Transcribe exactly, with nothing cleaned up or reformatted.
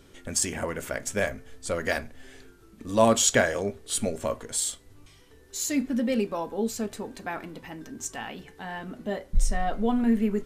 and see how it affects them. So again, large scale, small focus. Super the Billy Bob also talked about Independence Day, um, but uh, one movie with